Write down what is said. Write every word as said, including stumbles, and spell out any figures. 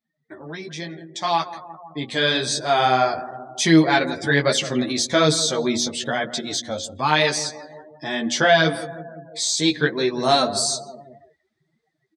region talk because uh, two out of the three of us are from the East Coast, so we subscribe to East Coast bias. And Trev secretly loves